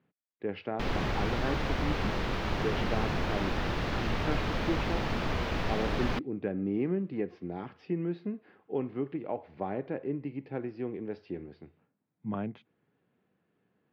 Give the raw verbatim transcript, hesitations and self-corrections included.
Der Staat kann Anreize bieten, der Staat kann Infrastruktur schaffen, aber es sind die Unternehmen, die jetzt nachziehen müssen und wirklich auch weiter in Digitalisierung investieren müssen. Meint